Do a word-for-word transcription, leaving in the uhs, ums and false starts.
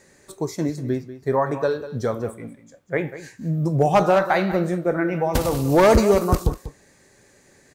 Question is theoretical geography in nature, right? बहुत ज्यादा time consume करना नहीं, बहुत ज्यादा वर्ड यू आर नॉट